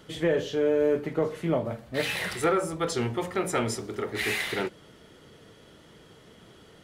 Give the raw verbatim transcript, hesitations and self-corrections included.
Wiesz, yy, tylko chwilowe, nie? Zaraz zobaczymy, powkręcamy sobie trochę tych krętów.